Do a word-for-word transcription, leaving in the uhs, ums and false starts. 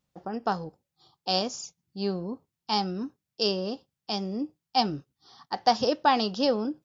आपण पाहू. S U M A N M. आता हे पाणी घेऊन